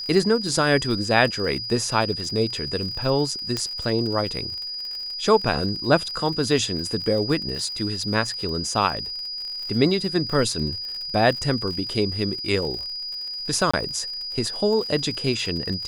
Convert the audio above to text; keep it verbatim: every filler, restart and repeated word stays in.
It is no desire to exaggerate this side of his nature that impels this plain writing. Chopin left compositions that bear witness to his masculine side. Diminutive in person, bad temper became him ill. Besides, his whole education and